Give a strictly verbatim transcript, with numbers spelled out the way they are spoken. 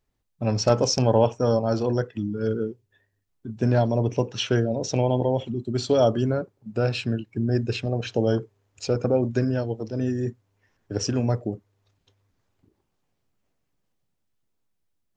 انا من ساعه اصلا ما روحت انا عايز اقول لك ال- الدنيا عماله بتلطش فيا. انا اصلا وانا مروح الاتوبيس وقع بينا دهش من كميه دشمله مش طبيعيه. ساعتها بقى والدنيا واخداني ايه، غسيل ومكوى.